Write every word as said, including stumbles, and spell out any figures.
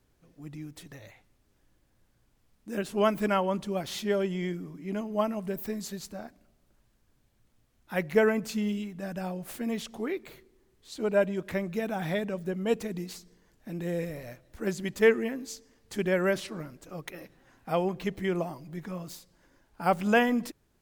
with you today. There's one thing I want to assure you. You know, one of the things is that I guarantee that I'll finish quick so that you can get ahead of the Methodists and the Presbyterians to the restaurant, okay? I won't keep you long because I've learned